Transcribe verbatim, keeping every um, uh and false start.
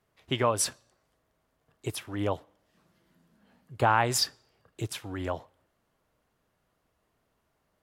He goes, it's real. Guys, it's real.